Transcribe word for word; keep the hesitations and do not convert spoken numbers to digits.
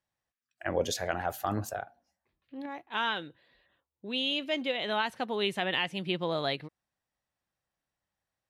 and we'll just kind of have fun with that. All right. Um, we've been doing, in the last couple of weeks, I've been asking people to like